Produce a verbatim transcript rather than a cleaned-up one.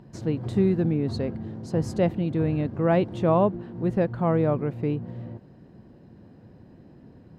to the music. So Stephanie doing a great job with her choreography.